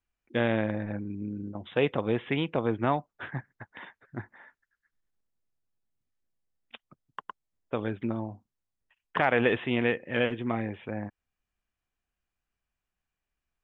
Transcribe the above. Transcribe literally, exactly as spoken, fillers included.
É, não sei, talvez sim, talvez não. Talvez não. Cara, ele, assim, ele, ele é demais. É.